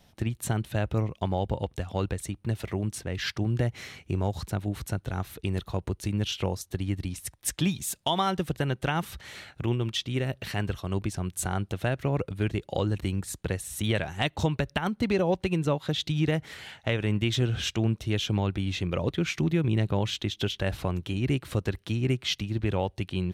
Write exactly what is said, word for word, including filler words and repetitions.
dreizehnten Februar am Abend ab der halben siebten für rund zwei Stunden im achtzehn fünfzehn Treff in der Kapuzinerstrasse dreiunddreissig zu Gleis. Anmelden für diesen Treff rund um die Stiere könnt ihr noch bis am zehnten Februar, würde allerdings pressieren. Eine kompetente Beratung in Sachen Stiere haben wir in dieser Stunde hier schon mal bei uns im Radiostudio. Mein Gast ist der Stefan Gehrig von der Gehrig Stierberatung in